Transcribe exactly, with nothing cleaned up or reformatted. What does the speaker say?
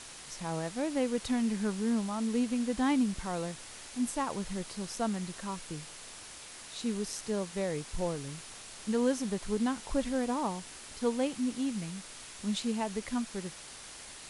However, they returned to her room on leaving the dining parlour, and sat with her till summoned to coffee. She was still very poorly, and Elizabeth would not quit her at all till late in the evening, when she had the comfort of